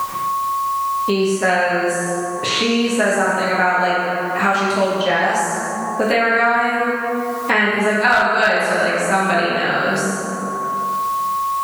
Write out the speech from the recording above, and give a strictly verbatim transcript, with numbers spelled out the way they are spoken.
he says, she says something about like how she told Jess that they were going, and he's like, oh good, so like somebody knows.